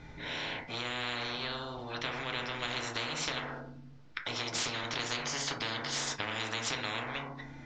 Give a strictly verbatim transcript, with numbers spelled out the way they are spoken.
E aí eu, eu tava morando numa residência em que tinham trezentos estudantes, é uma residência enorme.